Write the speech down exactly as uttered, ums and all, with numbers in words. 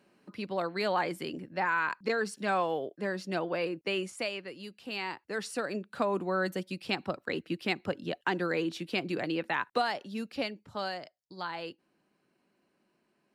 People are realizing that there's no, there's no way. They say that you can't, there's certain code words, like you can't put rape, you can't put underage, you can't do any of that, but you can put like